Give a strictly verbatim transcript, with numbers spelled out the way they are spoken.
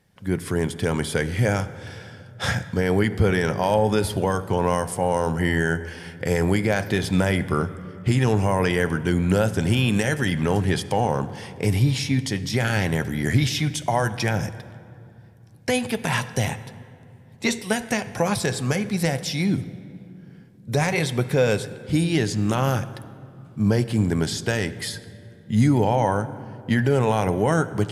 Good friends tell me, say, yeah, man, we put in all this work on our farm here, and we got this neighbor. He don't hardly ever do nothing. He ain't never even on his farm, and he shoots a giant every year. He shoots our giant. Think about that. Just let that process. Maybe that's you. That is because he is not making the mistakes. You are. You're doing a lot of work, but